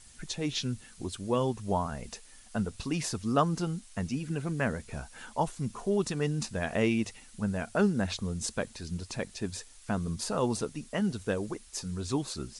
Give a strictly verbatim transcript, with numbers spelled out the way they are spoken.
reputation was worldwide, and the police of London and even of America often called him in to their aid when their own national inspectors and detectives found themselves at the end of their wits and resources.